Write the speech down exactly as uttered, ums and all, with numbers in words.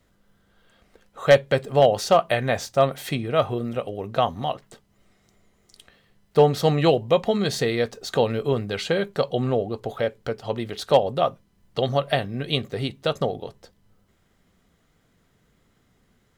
Skeppet Vasa är nästan fyrahundra år gammalt. De som jobbar på museet ska nu undersöka om något på skeppet har blivit skadad. De har ännu inte hittat något.